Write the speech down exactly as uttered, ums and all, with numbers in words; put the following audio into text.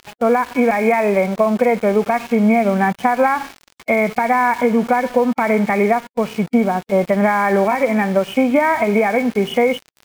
Casasola y Vallalde. En concreto, Educar sin Miedo, una charla eh, para educar con parentalidad positiva, que tendrá lugar en Andosilla el día veintiséis